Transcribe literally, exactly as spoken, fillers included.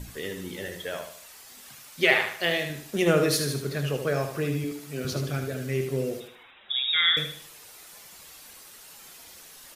in the N H L. Yeah, and you know this is a potential playoff preview. You know, sometime down in April.